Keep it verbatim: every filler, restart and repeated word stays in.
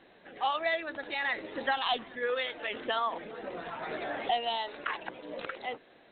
already was a fan, because then I drew it myself. And then, I, and